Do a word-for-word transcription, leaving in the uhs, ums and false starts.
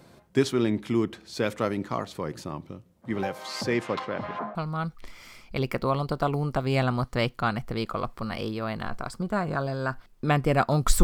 This will include self-driving cars, for example. We will have safer traffic. Eli tuolla on tuota lunta vielä, mutta veikkaan, että viikonloppuna ei ole enää taas mitään jäljellä. Mä en tiedä, onko